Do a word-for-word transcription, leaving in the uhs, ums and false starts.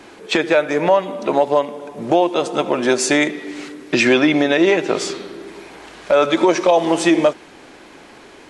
që t'ja ndihmon, domethënë, botës në përgjithësi zhvillimin e jetës. Edhe dikush ka mundësi me